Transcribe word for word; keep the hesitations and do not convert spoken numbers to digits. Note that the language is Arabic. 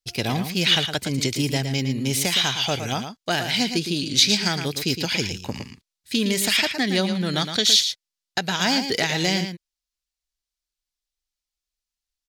الكرام في حلقة جديدة من مساحة حرة، وهذه جيهان لطفي تحييكم. في مساحتنا اليوم نناقش أبعاد إعلان